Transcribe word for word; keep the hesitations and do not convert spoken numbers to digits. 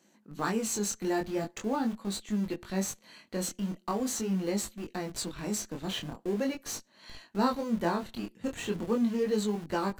weißes Gladiatorenkostüm gepresst, das ihn aussehen lässt wie ein zu heiß gewaschener Obelix? Warum darf die hübsche Brünnhilde so gar